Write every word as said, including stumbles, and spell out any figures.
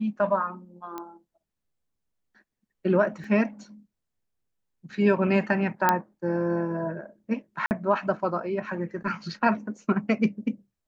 في طبعا الوقت فات، وفي أغنية تانية بتاعت آه، إيه بحب واحدة فضائية حاجة كده مش عارفة اسمها إيه.